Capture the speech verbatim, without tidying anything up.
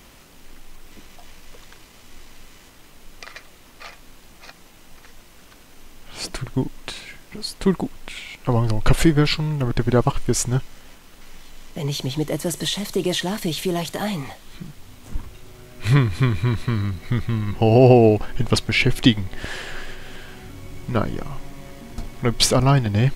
Das tut gut. Das tut gut. Aber so ein Kaffee wäre schon, damit du wieder wach bist, ne? Wenn ich mich mit etwas beschäftige, schlafe ich vielleicht ein. Hm, hm, hm, hm, hm, hm. Oh, etwas beschäftigen. Naja. Du bist alleine, ne?